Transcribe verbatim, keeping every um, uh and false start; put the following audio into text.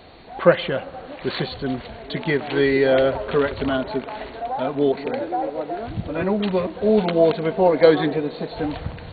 pressure the system to give the uh, correct amount of uh, watering. And then all the, all the water before it goes into the system